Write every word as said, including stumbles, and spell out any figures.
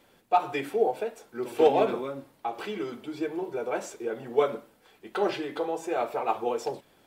Par défaut, en fait, le forum a pris le deuxième nom de l'adresse et a mis one. Et quand j'ai commencé à faire l'arborescence